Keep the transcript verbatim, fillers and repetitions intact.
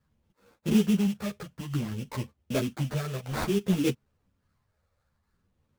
È diventato più bianco dal pigala di seta e